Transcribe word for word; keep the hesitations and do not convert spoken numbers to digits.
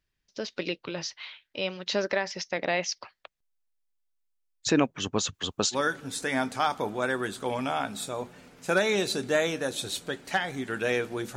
estas películas. Eh, muchas gracias, te agradezco. Sí, no, por supuesto, por supuesto. Alert and stay on top of whatever is going on. So today is a day that's a spectacular day. We've